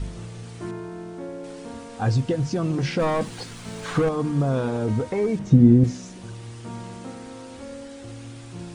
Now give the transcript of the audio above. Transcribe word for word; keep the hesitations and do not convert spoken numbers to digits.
As you can see on the shot from uh, the eighties,